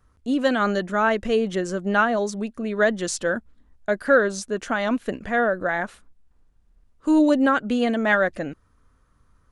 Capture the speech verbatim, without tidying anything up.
Even on the dry pages of Niles' weekly register occurs the triumphant paragraph, "Who would not be an American?"